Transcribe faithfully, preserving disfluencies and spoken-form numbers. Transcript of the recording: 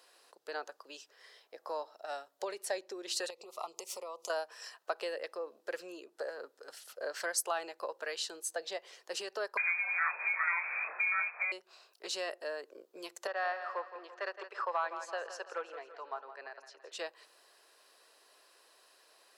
skupina takových jako uh, policajtů, když to řeknu v antifraud, uh, pak je jako první uh, first line jako operations, takže, takže je to jako že uh, některé, cho, některé typy chování se, se prolínají tou mladou generací, takže